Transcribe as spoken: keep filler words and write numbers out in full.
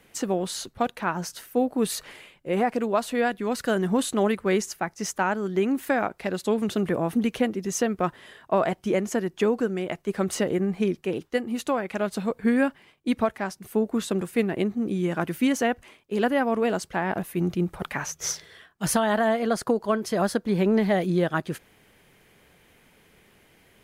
til vores podcast Fokus. Her kan du også høre, at jordskredene hos Nordic Waste faktisk startede længe før katastrofen, som blev offentligt kendt i december, og at de ansatte jokede med, at det kom til at ende helt galt. Den historie kan du altså høre i podcasten Fokus, som du finder enten i Radio fires app, eller der, hvor du ellers plejer at finde dine podcasts. Og så er der ellers god grund til også at blive hængende her i Radio